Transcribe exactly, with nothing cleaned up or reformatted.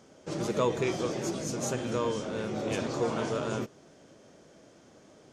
It was a goal kick, got the second goal um, yeah. in the corner, but um,